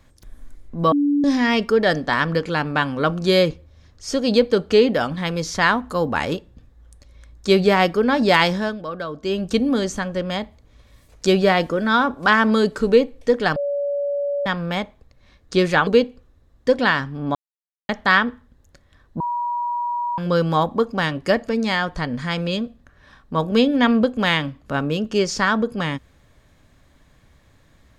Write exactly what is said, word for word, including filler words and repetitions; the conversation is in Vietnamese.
Bộ thứ hai của đền tạm được làm bằng lông dê. Xuất Ai Cập ký đoạn hai mươi sáu câu bảy. Chiều dài của nó dài hơn bộ đầu tiên chín mươi xăng ti mét. Chiều dài của nó ba mươi cubit, tức là năm mét. Chiều rộng cubit, tức là một mét tám. mười một bức màn kết với nhau thành hai miếng. Một miếng năm bức màn và miếng kia sáu bức màn.